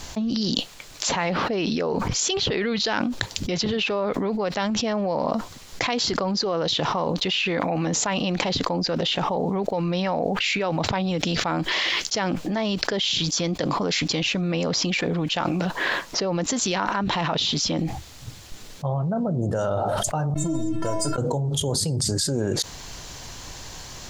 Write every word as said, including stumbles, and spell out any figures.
翻译才会有薪水入账。也就是说，如果当天我开始工作的时候，就是我们 sign in 开始工作的时候，如果没有需要我们翻译的地方，这样那一个时间等候的时间是没有薪水入账的，所以我们自己要安排好时间。哦，那么你的翻译的这个工作性质是